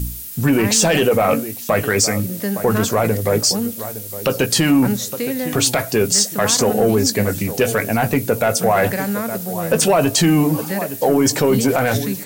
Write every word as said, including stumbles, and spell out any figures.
really excited about bike racing or just riding the bikes. But the two perspectives are still always going to be different. And I think that that's why, that's why the two always coexist. I mean,